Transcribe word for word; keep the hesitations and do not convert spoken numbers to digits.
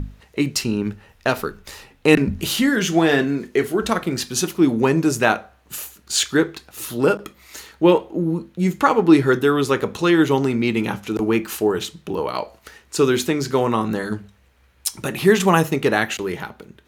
a team effort. And here's when, if we're talking specifically, when does that f- script flip? Well, w- you've probably heard there was like a players-only meeting after the Wake Forest blowout. So there's things going on there. But here's when I think it actually happened.